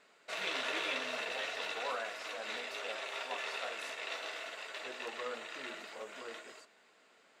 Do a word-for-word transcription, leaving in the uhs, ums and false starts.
The ingredient in the actual borax that makes that flux tight, it will burn too before it breaks.